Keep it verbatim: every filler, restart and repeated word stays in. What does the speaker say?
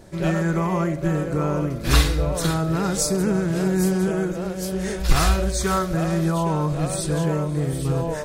Neroyde kalbim tanası, parçanıyor Hüseyin'ime.